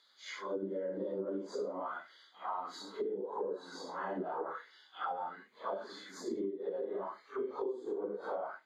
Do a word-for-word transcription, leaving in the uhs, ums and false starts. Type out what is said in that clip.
over there, and then running some uh, um, some cable cords and some line network. Um, as you can see, uh, you know, pretty close to what uh,